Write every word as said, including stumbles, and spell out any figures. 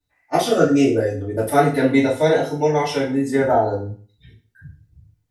عشرة جنيه بقى، انه بيدفعني كان بيدفعني اخر مره عشرة جنيه زياده على